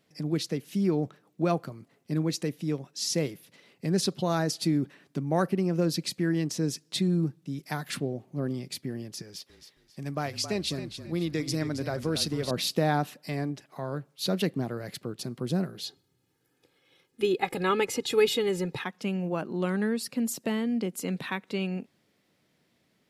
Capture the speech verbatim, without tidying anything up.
in which they feel welcome and in which they feel safe. And this applies to the marketing of those experiences to the actual learning experiences. And then by extension, we need to examine the diversity of our staff and our subject matter experts and presenters. The economic situation is impacting what learners can spend. It's impacting